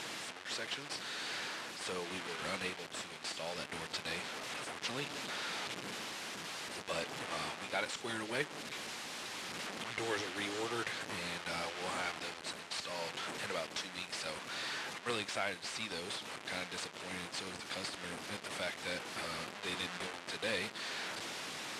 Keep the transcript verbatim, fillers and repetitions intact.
sections, so we were unable to install that door today, unfortunately. But uh, we got it squared away. Doors are reordered, and uh, we'll have those installed in about two weeks. So I'm really excited to see those. I'm kind of disappointed, so is the customer, at the fact that uh, they didn't do them today.